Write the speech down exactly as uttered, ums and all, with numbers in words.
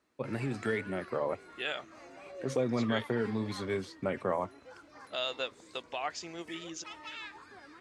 Well, no, he was great in Nightcrawler. Yeah. It's like one of my favorite movies of his, Nightcrawler. Uh, the the boxing movie he's